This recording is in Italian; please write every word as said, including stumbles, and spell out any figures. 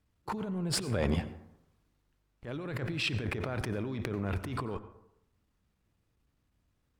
curano in Slovenia. E allora capisci perché parti da lui per un articolo